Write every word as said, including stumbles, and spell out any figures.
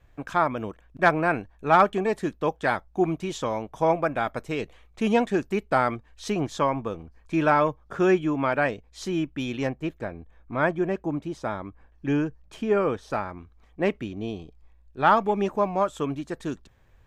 ฆ่ามนุษย์ดังนั้นลาวจึงได้ถูกตกจากกลุ่มที่สองของบรรดาประเทศที่ยังถูกติดตามสิ่งซ้อมเบิ่งที่ลาวเคยอยู่มาได้สี่ปีเรียนติดกันมาอยู่ในกลุ่มที่สามหรือ Tier สามในปีนี้ลาวบ่มีความเหมาะสมที่จะถูก